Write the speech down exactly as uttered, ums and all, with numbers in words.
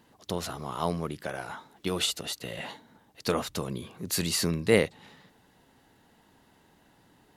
お父さんは青森から漁師として択捉島に移り住んで、